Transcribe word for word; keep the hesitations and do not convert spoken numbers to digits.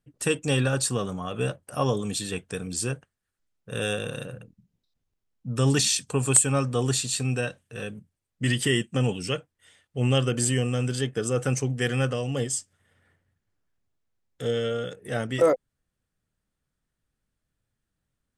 Tekneyle açılalım abi. Alalım içeceklerimizi. Ee, dalış, profesyonel dalış için de e, bir iki eğitmen olacak. Onlar da bizi yönlendirecekler. Zaten çok derine dalmayız. Ee, yani bir Evet.